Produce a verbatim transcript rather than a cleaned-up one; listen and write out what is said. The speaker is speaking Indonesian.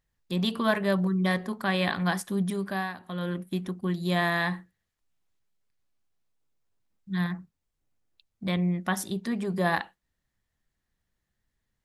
Jadi keluarga Bunda tuh kayak nggak setuju Kak kalau Lutfi itu kuliah. Nah, dan pas itu juga